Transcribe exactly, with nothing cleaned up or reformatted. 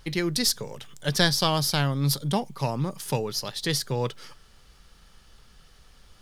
Radio Discord at srsounds.com forward slash Discord